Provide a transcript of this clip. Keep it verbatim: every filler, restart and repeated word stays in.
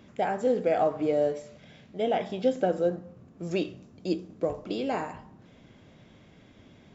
the answer is very obvious then like he just doesn't read it properly lah